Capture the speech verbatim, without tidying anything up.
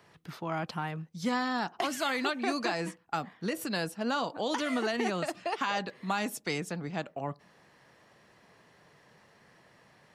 before our time. Yeah. Oh, sorry, not you guys. Um, listeners, hello. Older millennials had MySpace and we had Orkut.